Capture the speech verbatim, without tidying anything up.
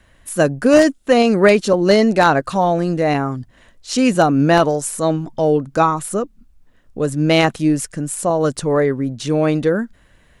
It's a good thing Rachel Lynn got a calling down. She's a meddlesome old gossip, was Matthew's consolatory rejoinder.